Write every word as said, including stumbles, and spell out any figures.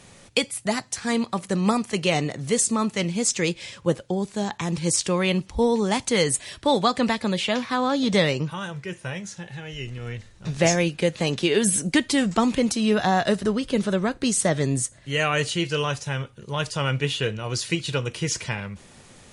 It's that time of the month again, This Month in History, with author and historian Paul Letters. Paul, welcome back on the show. How are you doing? Hi, I'm good, thanks. How are you, Noreen? Very good, thank you. It was good to bump into you uh, over the weekend for the Rugby Sevens. Yeah, I achieved a lifetime lifetime ambition. I was featured on the Kiss Cam.